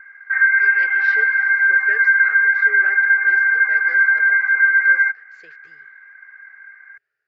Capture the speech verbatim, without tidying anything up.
In addition, programs are also run to raise awareness about commuters' safety.